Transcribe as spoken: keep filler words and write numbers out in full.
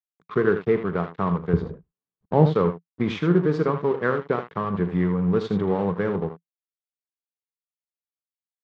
critter caper dot com a visit. Also, be sure to visit uncle eric dot com to view and listen to all available